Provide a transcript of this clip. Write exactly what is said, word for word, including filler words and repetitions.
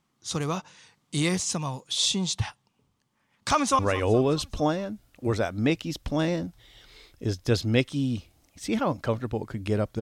それはイエス様を信じた。神様。Rayola's plan? Or is that Mickey's plan? Is does Mickey see how uncomfortable it could get up there?